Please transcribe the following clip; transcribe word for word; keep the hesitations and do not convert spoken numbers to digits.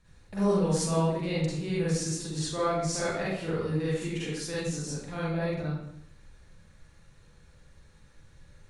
Eleanor smiled again to hear her sister describing so accurately their future expenses at Combe Magna.